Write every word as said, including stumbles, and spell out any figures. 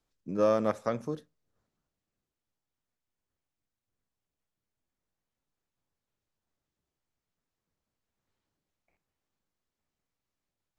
Da nach Frankfurt?